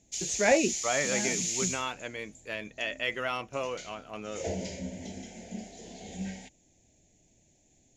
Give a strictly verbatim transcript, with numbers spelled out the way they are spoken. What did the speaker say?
That's right. Right? Yeah. Like it would not, I mean, and uh, Edgar Allan Poe on, on the